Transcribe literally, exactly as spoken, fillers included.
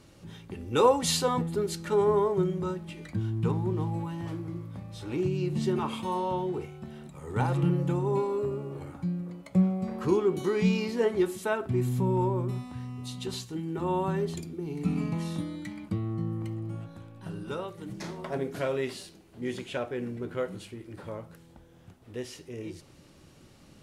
You know something's coming, but you don't know when. It's leaves in a hallway, a rattling door, a cooler breeze than you felt before. It's just the noise it makes. I love the noise. I'm in Crowley's music shop in McCurtain Street in Cork. This is